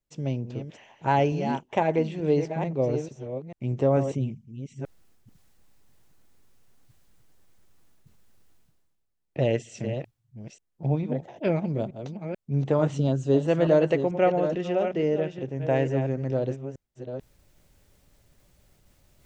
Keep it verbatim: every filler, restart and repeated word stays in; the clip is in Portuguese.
conhecimento. Aí caga de vez com o negócio. Então, assim, péssimo. Ruim pra caramba. Então, assim, às vezes é melhor até comprar uma outra geladeira pra tentar resolver melhor as